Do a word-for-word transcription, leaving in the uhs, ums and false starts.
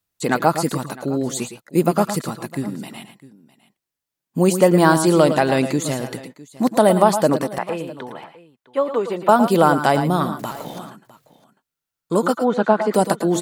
Siinä kaksituhattakuusi kaksituhattakymmenen. Muistelmia on silloin tällöin kyselty, mutta olen vastannut, että ei tule. Joutuisin vankilaan tai maanpakoon. Lokakuussa kaksituhattakuusi